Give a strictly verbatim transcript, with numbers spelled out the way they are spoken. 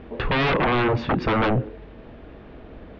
Tour around Switzerland.